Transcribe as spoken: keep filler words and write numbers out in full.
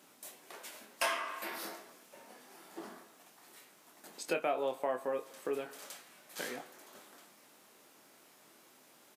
Step out a little far for, further. There you go.